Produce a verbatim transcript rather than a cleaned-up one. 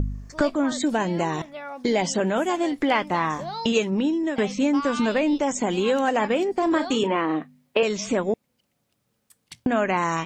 con su banda, La Sonora del Plata, y en mil novecientos noventa salió a la venta Matina, el segundo Sonora.